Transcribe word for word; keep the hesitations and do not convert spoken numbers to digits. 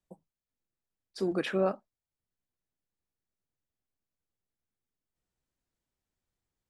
租个车。